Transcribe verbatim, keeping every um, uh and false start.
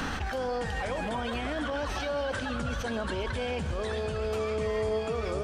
म यहाँ बस्यो तिमीसँग भेटेको।